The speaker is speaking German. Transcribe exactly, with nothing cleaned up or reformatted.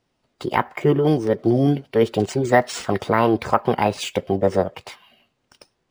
Die Abkühlung wird nun durch den Zusatz von kleinen Trockeneisstücken bewirkt.